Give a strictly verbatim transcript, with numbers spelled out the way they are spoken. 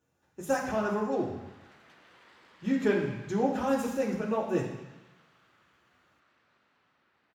It's that kind of a rule. You can do all kinds of things, but not this.